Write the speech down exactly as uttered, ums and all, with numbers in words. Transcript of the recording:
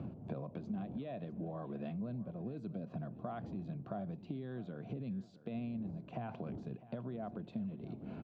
Philip is not yet at war with England, but Elizabeth and her proxies and privateers are hitting Spain and the Catholics at every opportunity,